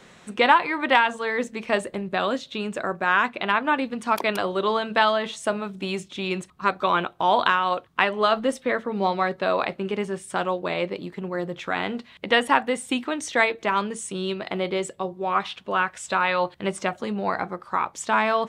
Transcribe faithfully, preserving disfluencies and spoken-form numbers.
Get out your bedazzlers because embellished jeans are back, and I'm not even talking a little embellished. Some of these jeans have gone all out. I love this pair from Walmart though. I think it is a subtle way that you can wear the trend. It does have this sequin stripe down the seam, and it is a washed black style, and it's definitely more of a crop style.